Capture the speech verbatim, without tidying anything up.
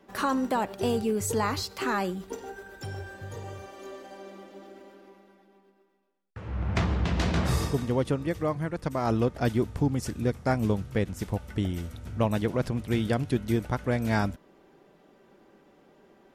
คอม ดอท เอ ยู สแลช ไทยกลุ่มเยาวชนเรียกร้องให้รัฐบาลลดอายุผู้มีสิทธิเลือกตั้งลงเป็นสิบหกปีรองนายกรัฐมนตรีย้ำจุดยืนพรรคแรงงาน